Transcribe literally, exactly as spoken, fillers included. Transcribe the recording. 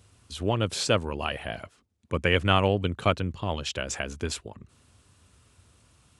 It's one of several I have, but they have not all been cut and polished as has this one.